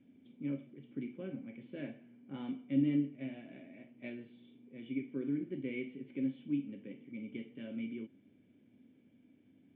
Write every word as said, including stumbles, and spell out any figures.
you know, it's, it's pretty pleasant, like I said. Um, and then uh, as as you get further into the day, it's, it's going to sweeten a bit. You're going to get uh, maybe a